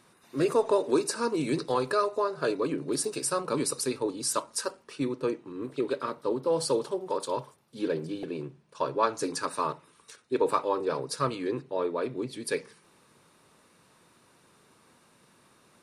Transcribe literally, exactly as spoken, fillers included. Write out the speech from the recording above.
美國國會參議院外交關係委員會星期三九月十四號以十七票對五票嘅壓倒多數通過咗二零二二年台灣政策法。呢部法案由參議院外委會主席